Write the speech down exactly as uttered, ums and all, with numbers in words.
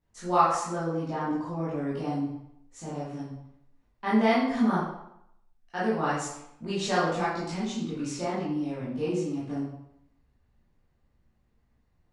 "To walk slowly down the corridor again," said Evelyn. "And then come up. Otherwise, we shall attract attention to be standing here and gazing at them."